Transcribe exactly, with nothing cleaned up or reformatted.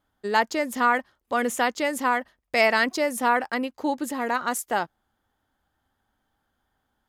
नाल्लाचें झाड, पणसाचें झाड, पेरांचें झाड आनी खूब झाडां आसता.